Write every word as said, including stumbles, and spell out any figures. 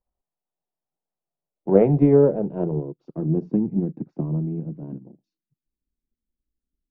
Reindeer and antelopes are missing in your taxonomy of animals.